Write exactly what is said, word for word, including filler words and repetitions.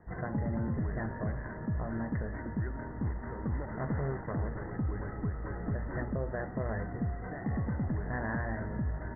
containing the sample of nitrogen. Also equals the sample vaporizes at I